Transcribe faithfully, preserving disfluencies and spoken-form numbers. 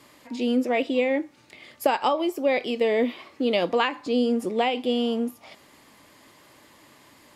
jeans right here. So I always wear either, you know, black jeans, leggings.